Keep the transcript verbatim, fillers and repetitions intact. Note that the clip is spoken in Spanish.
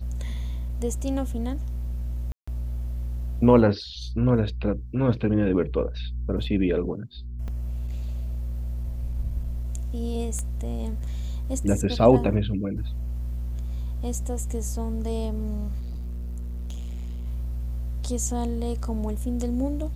Destino Final. No las, no las, tra- no las terminé de ver todas, pero sí vi algunas. Y este, estas Las de que Saw también son buenas. estas que son de mm, que sale como el fin del mundo.